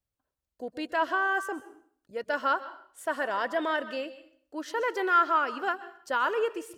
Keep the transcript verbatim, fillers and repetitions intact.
कुपितः आसम् यतः सः राजमार्गे कुशलजनाः इव चालयति स्म।